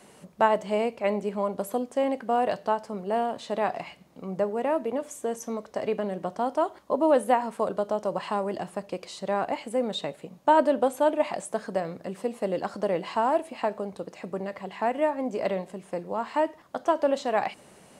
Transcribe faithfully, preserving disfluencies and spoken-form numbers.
بعد هيك عندي هون بصلتين كبار قطعتهم لشرائح مدورة بنفس سمك تقريبا البطاطا، وبوزعها فوق البطاطا وبحاول أفكك الشرائح زي ما شايفين. بعد البصل رح استخدم الفلفل الأخضر الحار، في حال كنتوا بتحبوا النكهة الحارة. عندي قرن فلفل واحد قطعته لشرائح.